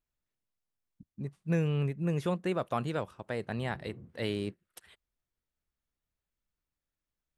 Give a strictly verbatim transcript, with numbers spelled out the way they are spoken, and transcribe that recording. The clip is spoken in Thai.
นิดนึงนิดนึงช่วงที่แบบตอนที่แบบเขาไปตอนเนี้ยไอไอ